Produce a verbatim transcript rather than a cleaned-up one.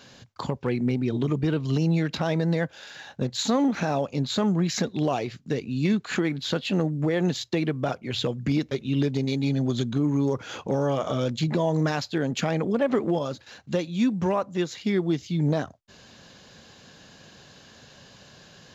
incorporate maybe a little bit of linear time in there, that somehow in some recent life that you created such an awareness state about yourself, be it that you lived in India and was a guru or, or a, a Qigong master in China, whatever it was, that you brought this here with you now.